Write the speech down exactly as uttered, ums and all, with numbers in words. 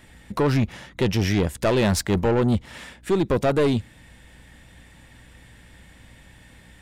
koži, keďže žije v talianskej Boloni. Filippo Taddei.